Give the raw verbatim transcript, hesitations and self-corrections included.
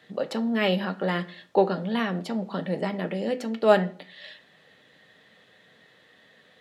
ở trong ngày hoặc là cố gắng làm trong một khoảng thời gian nào đấy ở trong tuần.